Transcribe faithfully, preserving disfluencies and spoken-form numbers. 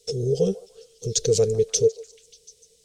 Rohre und gewann mit Tur